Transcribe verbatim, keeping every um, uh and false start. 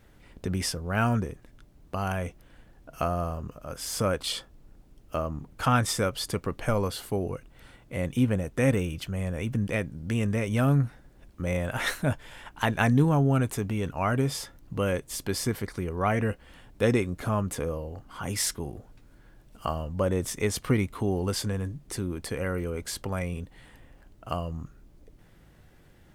to be surrounded by um, uh, such um, concepts to propel us forward. And even at that age, man, even at being that young, man, I, I knew I wanted to be an artist, but specifically a writer. That didn't come till high school. Um, but it's it's pretty cool listening to, to Ariel explain um,